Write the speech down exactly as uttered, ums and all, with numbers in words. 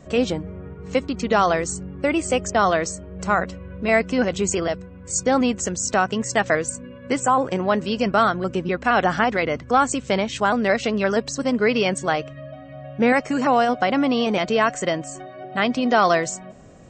Cajun, fifty-two dollars. thirty-six dollars. Tarte, Maracuja Juicy Lip. Still needs some stocking stuffers. This all-in-one vegan balm will give your pout a hydrated, glossy finish while nourishing your lips with ingredients like Maracuja oil, vitamin E and antioxidants. nineteen dollars.